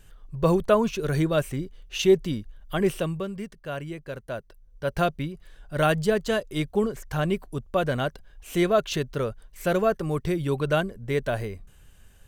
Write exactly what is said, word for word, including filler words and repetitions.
बहुतांश रहिवासी शेती आणि संबंधित कार्ये करतात, तथापि, राज्याच्या एकूण स्थानिक उत्पादनात सेवा क्षेत्र सर्वात मोठे योगदान देत आहे.